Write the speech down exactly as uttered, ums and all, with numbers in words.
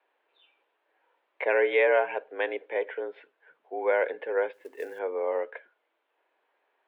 Carriera had many patrons who were interested in her work.